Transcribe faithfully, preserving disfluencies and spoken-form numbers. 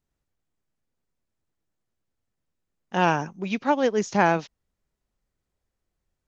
Uh, well, you probably at least have